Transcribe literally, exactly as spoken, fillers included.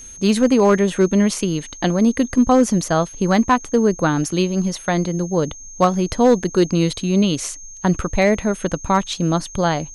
These were the orders Reuben received, and when he could compose himself, he went back to the wigwams, leaving his friend in the wood, while he told the good news to Eunice, and prepared her for the part she must play.